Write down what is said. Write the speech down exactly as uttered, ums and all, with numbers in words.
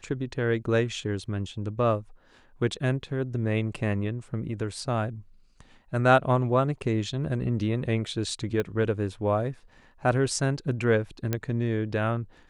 tributary glaciers mentioned above, which entered the main canyon from either side, and that on one occasion an Indian anxious to get rid of his wife had her sent adrift in a canoe down